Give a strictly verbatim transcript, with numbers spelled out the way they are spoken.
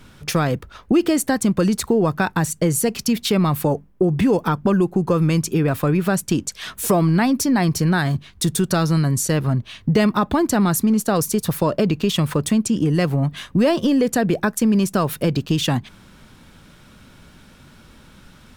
tribe. Wike start in political waka as executive chairman for Obio Akpo local government area for Rivers State from nineteen ninety-nine to two thousand seven. Them appoint him as Minister of State for Education for twenty eleven, where he later be acting Minister of Education.